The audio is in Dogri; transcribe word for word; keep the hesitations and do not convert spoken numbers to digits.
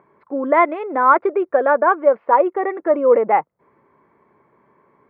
स्कूलै ने नाच दी कला दा व्यवसायीकरण करी ओड़े दा ऐ।